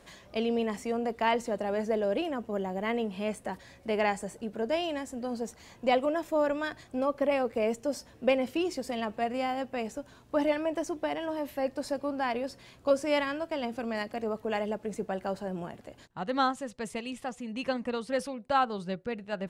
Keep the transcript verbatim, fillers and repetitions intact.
eliminación de calcio a través de la orina por la gran ingesta de grasas y proteínas. Entonces, de alguna forma, no creo que estos beneficios en la pérdida de peso pues realmente superen los efectos secundarios, considerando que la enfermedad cardiovascular es la principal causa de muerte. Además, especialistas indican que los resultados de pérdida de